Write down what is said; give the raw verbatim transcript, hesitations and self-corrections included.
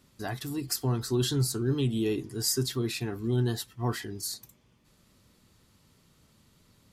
is actively exploring solutions to remediate this situation of ruinous proportions.